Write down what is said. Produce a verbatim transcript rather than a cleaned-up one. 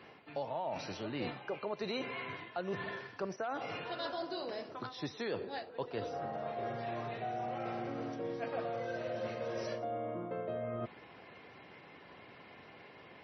Orange, c'est joli. Com comment tu dis? À nous, comme ça? Comme un bandeau, ouais. Je suis sûr? Ouais. Ok.